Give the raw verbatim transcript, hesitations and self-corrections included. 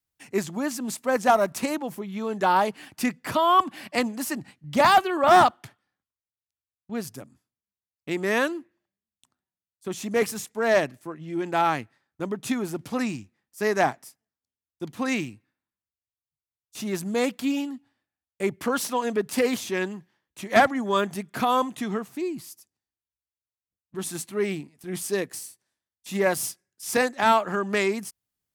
is wisdom spreads out a table for you and I to come and, listen, gather up wisdom. Amen? So she makes a spread for you and I. Number two is the plea. Say that. The plea. She is making a personal invitation to everyone to come to her feast. Verses three through six. She has sent out her maids